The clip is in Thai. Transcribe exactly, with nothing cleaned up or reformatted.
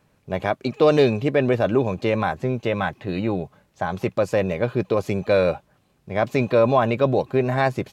นะครับอีกตัวหนึ่งที่เป็นบริษัทลูกของ J-Mart ซึ่ง J-Mart ถืออยู่ สามสิบเปอร์เซ็นต์ เนี่ยก็คือตัวซิงเกอร์นะครับซิงเกอร์เมื่อวานนี้ก็บวกขึ้นห้าสิบ